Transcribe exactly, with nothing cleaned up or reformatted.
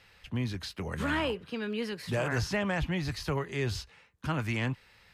music store now. Right, became a music store. The, the Sam Ash Music Store is kind of the end.